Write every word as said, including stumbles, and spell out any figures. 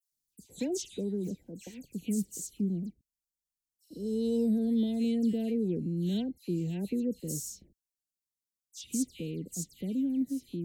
First, Grover whispered back to him for funeral. Oh, her mommy and daddy would not be happy with this. She stayed as steady on her feet